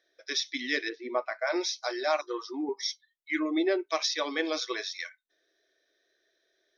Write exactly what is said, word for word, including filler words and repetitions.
D'espitlleres i matacans al llarg dels murs il·luminen parcialment l'església.